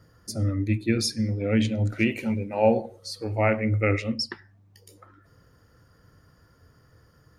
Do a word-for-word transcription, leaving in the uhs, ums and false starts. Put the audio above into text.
It's unambiguous in the original Greek and in all surviving versions.